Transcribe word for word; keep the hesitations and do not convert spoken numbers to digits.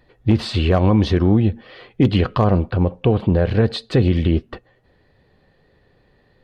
Di tesga amezruy i d-yeqqaren tmeṭṭut nerra-tt d tagellidt.